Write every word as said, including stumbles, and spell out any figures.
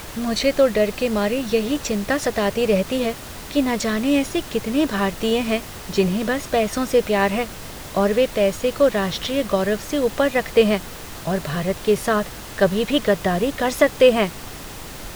मुझे तो डर के मारे यही चिंता सताती रहती है कि न जाने ऐसे कितने भारतीय हैं जिन्हें बस पैसों से प्यार है और वे पैसे को राष्ट्रीय गौरव से ऊपर रखते हैं और भारत के साथ कभी भी गद्दारी कर सकते हैं।